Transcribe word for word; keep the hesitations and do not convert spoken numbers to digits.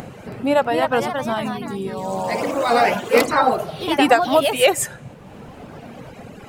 Mira para allá, pero eso pasa. Ay, Dios. Hay que probarla, ¿ves? Está y está como tieso.